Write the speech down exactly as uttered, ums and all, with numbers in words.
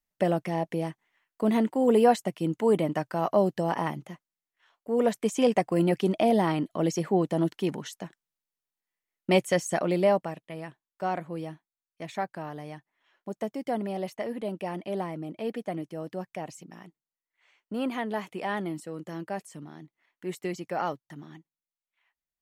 pelokääpiä, kun hän kuuli jostakin puiden takaa outoa ääntä. Kuulosti siltä, kuin jokin eläin olisi huutanut kivusta. Metsässä oli leopardeja, karhuja ja shakaaleja, mutta tytön mielestä yhdenkään eläimen ei pitänyt joutua kärsimään. Niin hän lähti äänen suuntaan katsomaan, pystyisikö auttamaan.